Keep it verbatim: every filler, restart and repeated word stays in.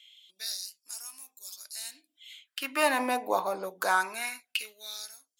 ber ma romo gwoko en ki bene me gwoko lugange ki woro.